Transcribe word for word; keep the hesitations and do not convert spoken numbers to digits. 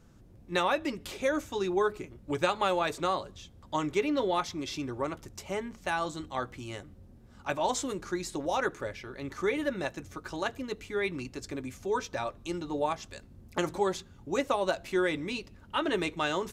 Now, I've been carefully working, without my wife's knowledge, on getting the washing machine to run up to ten thousand R P M. I've also increased the water pressure and created a method for collecting the pureed meat that's going to be forced out into the wash bin. And of course, with all that pureed meat, I'm going to make my own